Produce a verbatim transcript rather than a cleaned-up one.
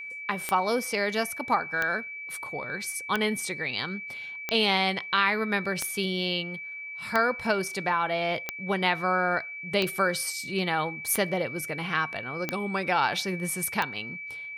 I follow Sarah Jessica Parker, of course, on Instagram. And I remember seeing her post about it whenever they first, you know, said that it was going to happen. I was like, oh my gosh, like this is coming.